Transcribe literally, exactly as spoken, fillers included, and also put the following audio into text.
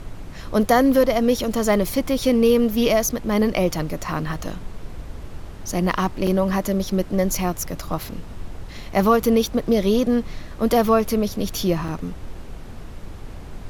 Und dann würde er mich unter seine Fittiche nehmen, wie er es mit meinen Eltern getan hatte. Seine Ablehnung hatte mich mitten ins Herz getroffen. Er wollte nicht mit mir reden und er wollte mich nicht hier haben.